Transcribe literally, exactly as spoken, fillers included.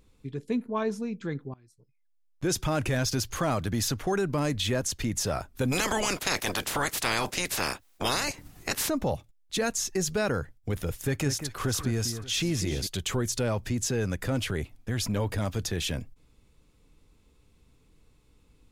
You to think wisely, drink wisely. This podcast is proud to be supported by Jets Pizza, the number one pick in Detroit-style pizza. Why? It's simple. Jets is better. With the thickest, thickest crispiest, crispiest, cheesiest Detroit-style pizza in the country, there's no competition.